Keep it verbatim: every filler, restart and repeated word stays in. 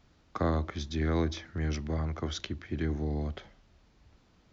как сделать межбанковский перевод